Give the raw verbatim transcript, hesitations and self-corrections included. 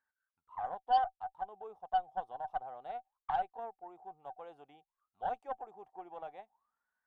ভাৰতৰ আঠানব্বৈ শতাংশ জনসাধাৰণে আয়কৰ পৰিশোধ নকৰে যদি মই কিয় পৰিশোধ কৰিব লাগে?